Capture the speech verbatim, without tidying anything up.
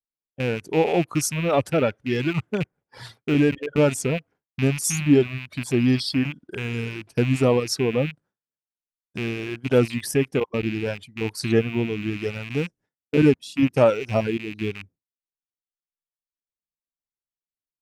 Evet, o o kısmını atarak diyelim. Öyle bir yer varsa, nemsiz bir yer mümkünse yeşil, eee, temiz havası olan, eee, biraz yüksek de olabilir yani çünkü oksijeni bol oluyor genelde. Öyle bir şeyi ta tahayyül ediyorum.